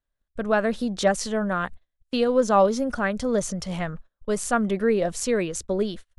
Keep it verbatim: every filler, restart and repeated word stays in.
But whether he jested or not, Theo was always inclined to listen to him with some degree of serious belief.